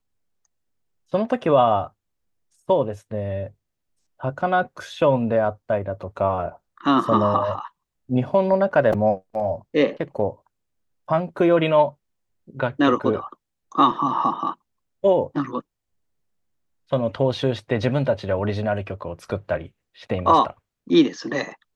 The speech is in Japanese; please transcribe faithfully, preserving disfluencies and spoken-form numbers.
その時は、そうですね、サカナクションであったりだとか、はあ、はそあはあはの、あ、日本の中でもええ、結構パンク寄りの楽なるほど。は曲あ、はあはあはあ、をなるほど。その踏襲して自分たちでオリジナル曲を作ったりしていましあ、た。いいですね。